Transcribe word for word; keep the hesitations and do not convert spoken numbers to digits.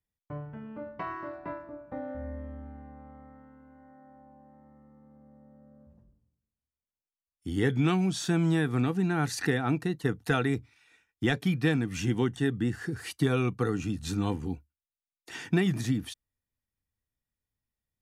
Jednou se mě v novinářské anketě ptali, jaký den v životě bych chtěl prožít znovu. Nejdřív